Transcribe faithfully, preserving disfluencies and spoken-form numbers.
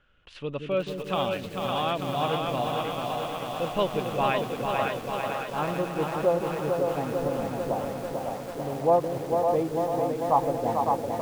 For the first time in our modern life, the pulpit bites the fight, and the church is a campaign, the work of faith and propaganda.